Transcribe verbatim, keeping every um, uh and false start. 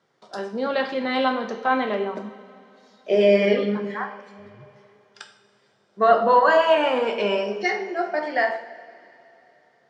אז מי הולך לנהל לנו את הפאנל היום? בואו, כן, לא אכפת לי לאט.